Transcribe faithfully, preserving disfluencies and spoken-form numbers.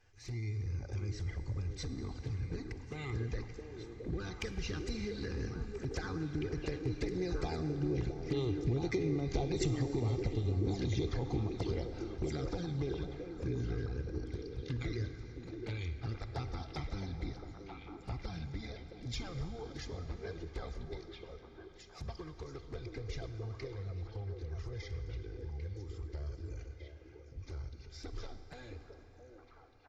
سي رئيس الحكومه المتسمي وقتها هذاك وكان باش يعطيه التعاون الدولي التنميه والتعاون الدولي ولكن ما تعدتش الحكومه حتى قدام جات حكومه اخرى ولا عطاها البيع عطاها عطاها البيع عطاها البيع ان شاء الله هو شنو البرنامج بتاعه في البيع سبق له كل قبل كان شعب وكاله لمقاومه الرشوه الناموس بتاع بتاع السبخه